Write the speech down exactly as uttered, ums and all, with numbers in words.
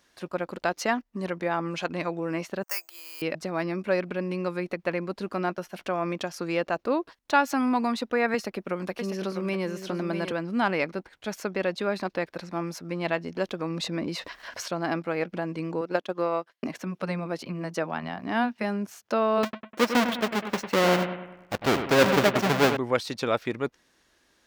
tylko rekrutacja. Nie robiłam żadnej ogólnej strategii, działania employer brandingowe i tak dalej, bo tylko na to starczało mi czasu i etatu. Czasem mogą się pojawiać takie problemy, takie niezrozumienie ze strony managementu. No ale jak dotychczas sobie radziłaś, no to jak teraz mamy sobie nie radzić? Dlaczego musimy iść w stronę employer brandingu? Dlaczego chcemy podejmować inne działania, nie? Więc to, to są też takie kwestie... To, to ja proszę jakby właściciela firmy.